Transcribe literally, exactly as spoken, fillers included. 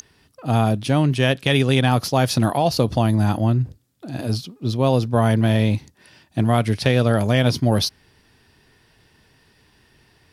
Uh, Joan Jett, Geddy Lee, and Alex Lifeson are also playing that one, as as well as Brian May and Roger Taylor, Alanis Morris.